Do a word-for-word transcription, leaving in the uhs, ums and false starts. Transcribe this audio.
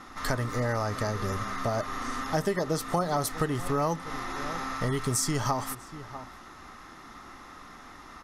cutting air like I did. But I think at this point I was pretty thrilled, and you can see how